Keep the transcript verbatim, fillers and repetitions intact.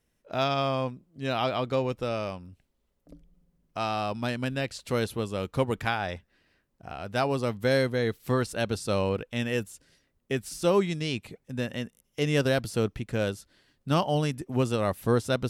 Um, yeah, I'll, I'll go with um. Uh, my my next choice was uh, Cobra Kai. Uh, that was our very very first episode, and it's it's so unique than in any other episode because not only was it our first episode